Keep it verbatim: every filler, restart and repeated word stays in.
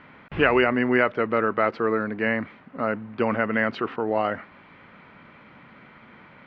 Yeah, we. I mean, we have to have better bats earlier in the game. I don't have an answer for why.